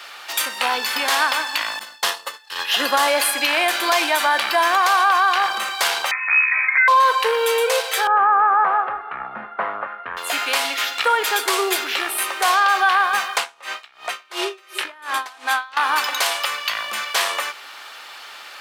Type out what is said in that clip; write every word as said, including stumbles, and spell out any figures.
Твоя живая светлая вода, о ты река, теперь лишь только глубже стала и тяна.